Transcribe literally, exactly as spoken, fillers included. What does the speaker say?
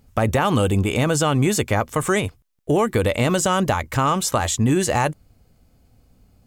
by downloading the Amazon Music app for free or go to amazon.com slash news ad.